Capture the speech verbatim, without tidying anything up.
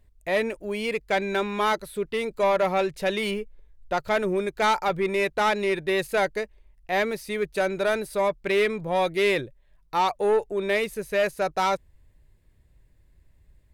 N उयिर कन्नम्माक shooting कऽ रहल छलीह तखन हुनका अभिनेता निर्देशक एम. शिवचन्द्रन सँ प्रेम भऽ गेल आ ओ उन्नैस सए सतासी।